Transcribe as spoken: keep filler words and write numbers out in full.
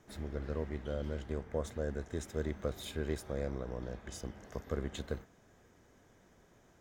Smo garderobi, da naš del posla je, da te stvari pač resno jemljemo, ne, mislim, po prvi četrti.